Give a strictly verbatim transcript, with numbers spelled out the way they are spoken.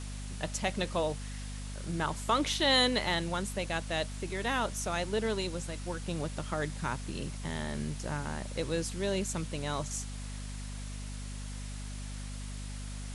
a technical malfunction, and once they got that figured out, so I literally was like working with the hard copy, and uh, it was really something else.